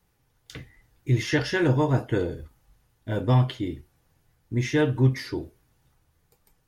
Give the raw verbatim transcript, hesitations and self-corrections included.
Ils cherchaient leur orateur, un banquier, Michel Goudchaux.